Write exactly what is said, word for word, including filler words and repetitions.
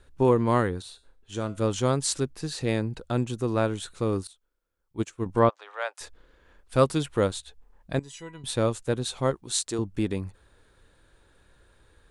Poor Marius! Jean Valjean slipped his hand under the latter's clothes, which were broadly rent, felt his breast, and assured himself that his heart was still beating.